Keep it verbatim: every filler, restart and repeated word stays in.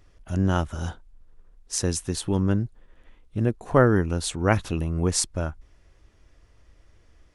"Another," says this woman, in a querulous, rattling whisper.